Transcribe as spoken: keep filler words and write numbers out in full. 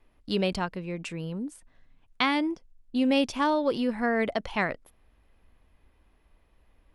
You may talk of your dreams, and you may tell what you heard a parrot